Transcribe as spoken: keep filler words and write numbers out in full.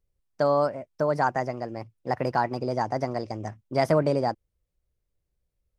तो तो वो जाता है जंगल में, लकड़ी काटने के लिए जाता है जंगल के अंदर, जैसे वो डेली जाता